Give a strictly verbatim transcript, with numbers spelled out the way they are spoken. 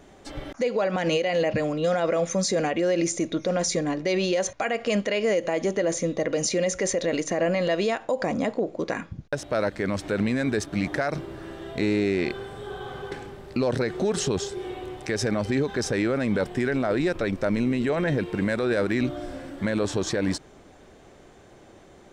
De igual manera, en la reunión habrá un funcionario del Instituto Nacional de Vías para que entregue detalles de las intervenciones que se realizarán en la vía Ocaña-Cúcuta. Para que nos terminen de explicar eh, los recursos que se nos dijo que se iban a invertir en la vía, treinta mil millones, el primero de abril me lo socializó.